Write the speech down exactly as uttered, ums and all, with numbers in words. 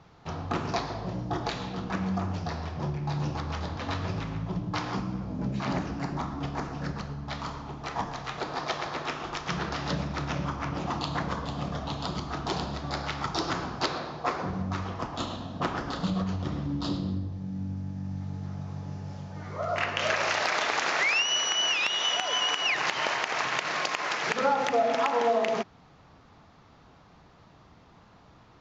Avalon.